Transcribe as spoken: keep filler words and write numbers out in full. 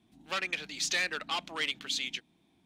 running into the standard operating procedure.